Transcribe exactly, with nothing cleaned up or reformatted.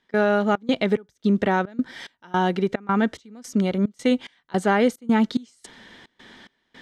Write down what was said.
hlavně evropským právem, kdy tam máme přímo směrnici a zájezd je nějaký